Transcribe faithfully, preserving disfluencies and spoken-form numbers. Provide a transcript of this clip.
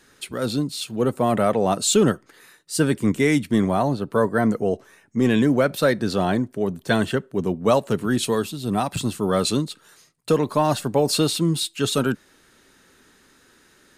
residents would have found out a lot sooner. Civic Engage, meanwhile, is a program that will mean a new website design for the township with a wealth of resources and options for residents. Total cost for both systems, just under